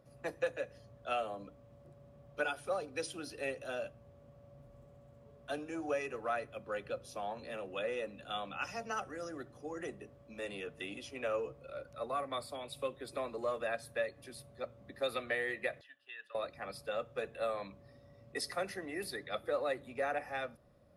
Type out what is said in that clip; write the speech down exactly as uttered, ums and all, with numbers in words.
um, but I felt like this was a, a, a new way to write a breakup song in a way. And um, I have not really recorded many of these. You know, a, a lot of my songs focused on the love aspect just because I'm married, got two kids, all that kind of stuff. But um, it's country music. I felt like you got to have